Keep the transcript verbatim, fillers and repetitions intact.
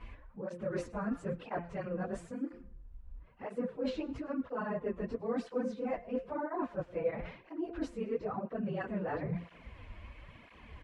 was the response of Captain Levison, as if wishing to imply that the divorce was yet a far-off affair, and he proceeded to open the other letter.